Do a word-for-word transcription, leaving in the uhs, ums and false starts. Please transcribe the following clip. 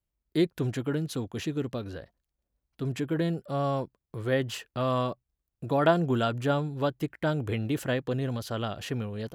एक तुमचेकडेन चवकशी करपाक जाय. तुमचेकडेन अं वॅज अं, गोडान गुलाब जाम वा तिखटांक भेंडी फ्राय पनीर मसाला अशें मेळूं येता?